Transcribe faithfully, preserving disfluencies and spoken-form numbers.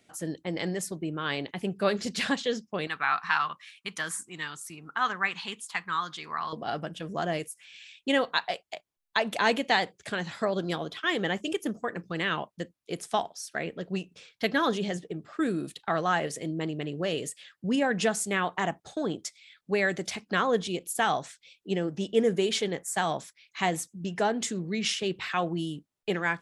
And, and, and this will be mine. I think going to Josh's point about how it does, you know, seem, oh, the right hates technology. We're all a bunch of Luddites. You know, I, I, I get that kind of hurled at me all the time. And I think it's important to point out that it's false, right? Like we, technology has improved our lives in many, many ways. We are just now at a point where the technology itself, you know, the innovation itself has begun to reshape how we interact